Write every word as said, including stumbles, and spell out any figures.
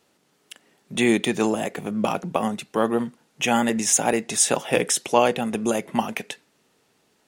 Due to the lack of a bug bounty program, Johnny decided to sell her exploit on the black market.